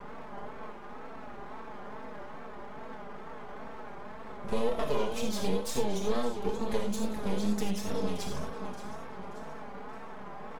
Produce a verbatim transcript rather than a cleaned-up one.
There are other options here too as well, but we'll go into those in detail later.